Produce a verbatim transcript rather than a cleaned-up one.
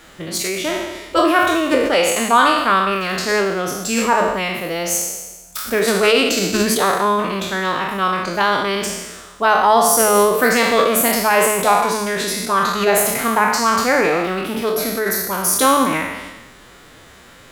administration, but we have to be in a good place. And Bonnie Crombie and the Ontario Liberals do have a plan for this. There's a way to boost our own internal economic development while also, for example, incentivizing doctors and nurses who've gone to the U S to come back to Ontario. You know, we can kill two birds with one stone there.